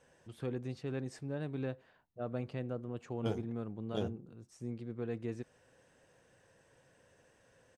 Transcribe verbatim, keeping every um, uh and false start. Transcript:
Bu söylediğin şeylerin isimlerine bile ya ben kendi adıma çoğunu Evet. bilmiyorum. Evet. Bunların sizin gibi böyle gezip